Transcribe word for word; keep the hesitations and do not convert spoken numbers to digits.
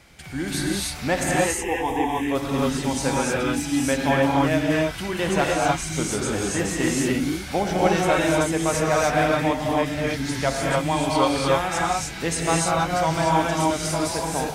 Plus, merci pour rendez-vous de votre émission Savonnerie qui met en lumière tous les artistes de cette décennie. Bonjour les amis, c'est Pascal avec en direct jusqu'à plus ou moins onze heures quinze. L'espace nous emmène en dix-neuf cent septante.